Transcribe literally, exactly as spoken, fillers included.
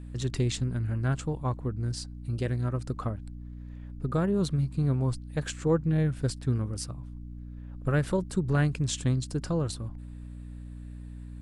agitation and her natural awkwardness in getting out of the cart. Begario was making a most extraordinary festoon of herself, but I felt too blank and strange to tell her so.